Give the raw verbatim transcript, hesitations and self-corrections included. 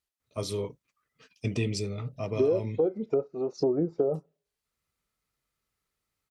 Also in dem Sinne. Aber Ja, ähm, freut mich, dass du das so siehst, ja.